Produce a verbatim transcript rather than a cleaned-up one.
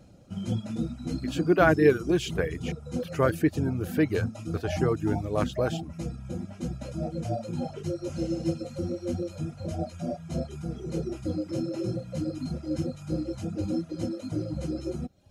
It's a good idea at this stage to try fitting in the figure that I showed you in the last lesson.